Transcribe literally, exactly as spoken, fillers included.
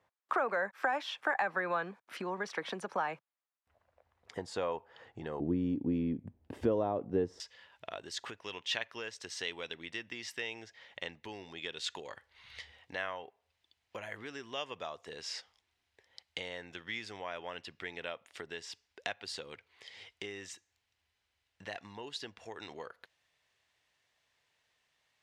Kroger, fresh for everyone. Fuel restrictions apply. And so, you know, we we fill out this uh, this quick little checklist to say whether we did these things, and boom, we get a score. Now, what I really love about this, and the reason why I wanted to bring it up for this episode, is that most important work.